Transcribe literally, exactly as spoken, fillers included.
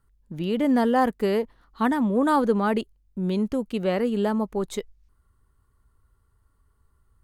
வீடு நல்லா இருக்கு, ஆனா மூணாவது மாடி, மின்தூக்கி வேற இல்லாம போச்சு.